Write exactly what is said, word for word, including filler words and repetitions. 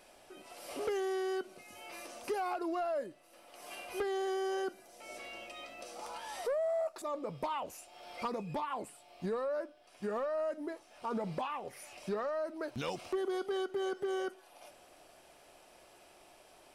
Beep! Get out of the way! Beep! Cause I'm the boss. I'm the boss. You heard? You heard me? I'm the boss. You heard me? Nope. Beep, beep, beep, beep, beep.